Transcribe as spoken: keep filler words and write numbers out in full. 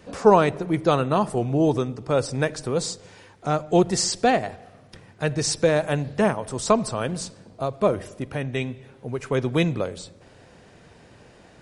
pride that we've done enough or more than the person next to us, uh, or despair, and despair and doubt, or sometimes uh, both, depending on which way the wind blows.